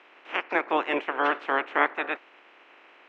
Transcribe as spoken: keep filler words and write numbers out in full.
Technical introverts are attracted to